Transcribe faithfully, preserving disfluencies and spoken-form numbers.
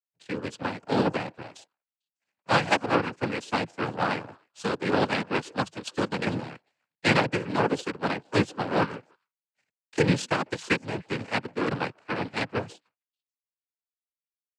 choose my own language. I have learned from this site for a while, so the old language must have still been in there, and I didn't notice it when I placed my order. Can you stop the shipment being had to do it like prime handlers?